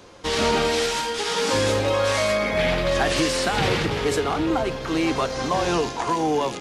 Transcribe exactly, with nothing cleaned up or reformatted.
At his side is an unlikely but loyal crew of